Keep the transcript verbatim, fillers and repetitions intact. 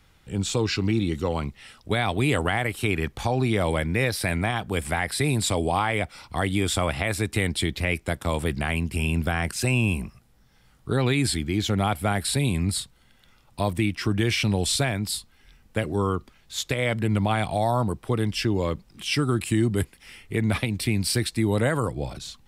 in social media going, well, we eradicated polio and this and that with vaccines, so why are you so hesitant to take the COVID nineteen vaccine? Real easy. These are not vaccines of the traditional sense that were stabbed into my arm or put into a sugar cube in nineteen sixty, whatever it was.